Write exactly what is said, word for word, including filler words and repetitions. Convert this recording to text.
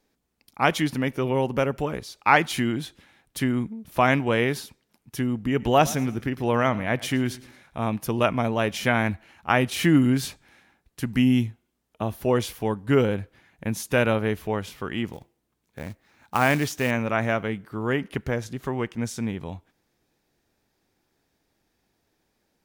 I choose to make the world a better place. I choose to find ways to be a blessing to the people around me. I choose um, to let my light shine. I choose to be a force for good instead of a force for evil. Okay? I understand that I have a great capacity for wickedness and evil.